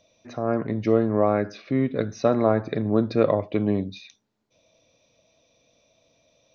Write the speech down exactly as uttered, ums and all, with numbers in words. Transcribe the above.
Time enjoying rides, food and sunlight in winter afternoons.